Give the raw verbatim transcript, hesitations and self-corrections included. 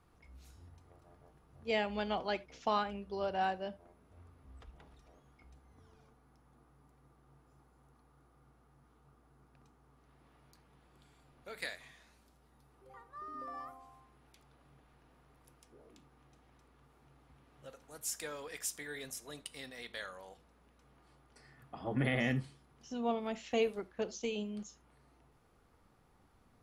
Yeah, and we're not like farting blood either. Okay. Let, let's go experience Link in a barrel. Oh man. This is one of my favorite cutscenes.